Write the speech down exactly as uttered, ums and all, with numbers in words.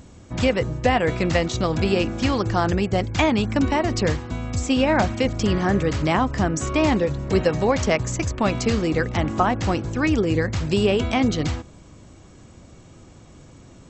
Give it better conventional V eight fuel economy than any competitor. Sierra fifteen hundred now comes standard with a Vortec six point two liter and five point three liter V eight engine.